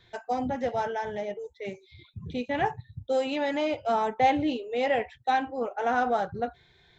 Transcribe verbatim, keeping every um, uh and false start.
कौन था? जवाहरलाल नेहरू थे, ठीक है ना। तो ये मैंने दिल्ली, मेरठ, कानपुर, इलाहाबाद,